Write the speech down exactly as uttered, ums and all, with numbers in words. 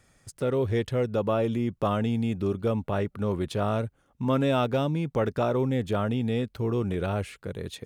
સ્તરો હેઠળ દબાયેલી પાણીની દુર્ગમ પાઈપનો વિચાર મને આગામી પડકારોને જાણીને થોડો નિરાશ કરે છે.